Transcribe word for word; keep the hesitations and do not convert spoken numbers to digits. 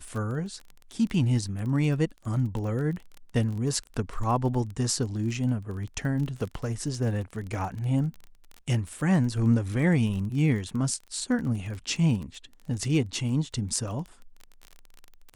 furs, keeping his memory of it unblurred, than risk the probable disillusion of a return to the places that had forgotten him, and friends whom the varying years must certainly have changed, as he had changed himself?